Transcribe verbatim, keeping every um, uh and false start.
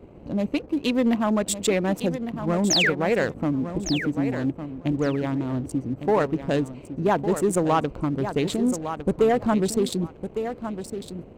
And I think even how much J M S has grown as a writer from between season one and where we are now in season four, because yeah, this is a lot of conversations, but they are conversations, but they are conversations